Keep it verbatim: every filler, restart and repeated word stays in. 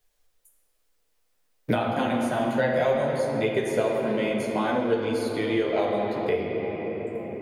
Not counting soundtrack albums, Naked Self remains final release studio album to date.